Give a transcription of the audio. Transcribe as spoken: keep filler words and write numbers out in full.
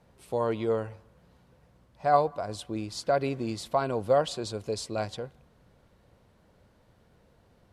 for your help as we study these final verses of this letter.